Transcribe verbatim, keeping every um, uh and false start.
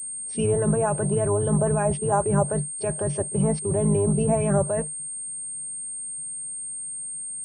Serial number यहाँ पर दिया, रोल नंबर वाइज भी आप यहाँ पर चेक कर सकते हैं, स्टूडेंट नेम भी है यहाँ पर।